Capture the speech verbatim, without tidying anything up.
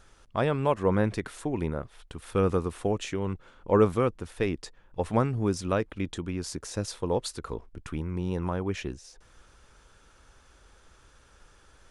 I am not romantic fool enough to further the fortune or avert the fate of one who is likely to be a successful obstacle between me and my wishes.